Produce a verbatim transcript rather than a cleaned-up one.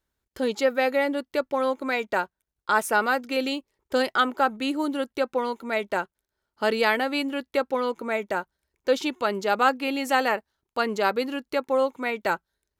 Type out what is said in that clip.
थंयचें वेगळें नृत्य पळोवंक मेळटा आसामांत गेलीं थंय आमकां बिहू नृत्य पळोवंक मेळटा हरयाणवी नृत्य पळोवंक मेळटा तशीं पंजाबाक गेलीं जाल्यार पंजाबी नृत्य पळोवंक मेळटा